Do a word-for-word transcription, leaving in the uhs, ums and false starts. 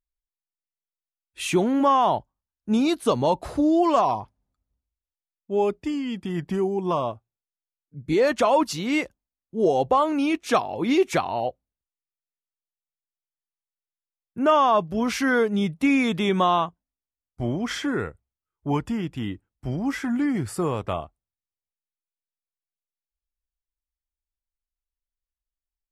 熊猫，你怎么哭了？我弟弟丢了。别着急，我帮你找一找。那不是你弟弟吗？不是，我弟弟不是绿色的。